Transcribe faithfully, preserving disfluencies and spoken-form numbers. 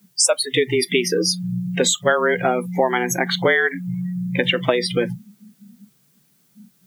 substitute these pieces. The square root of four minus x squared gets replaced with